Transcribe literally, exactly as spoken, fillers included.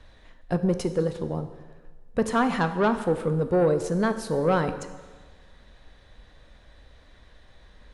admitted the little one. "But I have raffle from the boys, and that's all right."